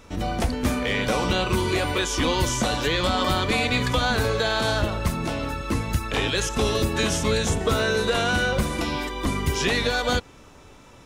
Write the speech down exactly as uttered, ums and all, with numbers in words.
Era una rubia preciosa, llevaba minifalda, el escote su espalda llegaba